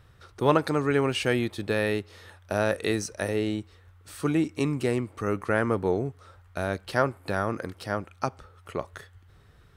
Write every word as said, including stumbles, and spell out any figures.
The one I kind of really want to show you today uh, is a fully in-game programmable uh, countdown and count up clock.